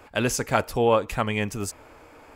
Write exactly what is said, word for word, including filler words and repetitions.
Alyssa Katoa coming into this